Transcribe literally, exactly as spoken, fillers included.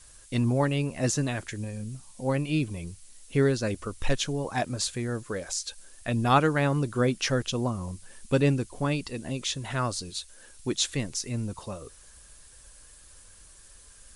In morning as in afternoon, or in evening, here is a perpetual atmosphere of rest, and not around the great church alone, but in the quaint and ancient houses which fence in the close.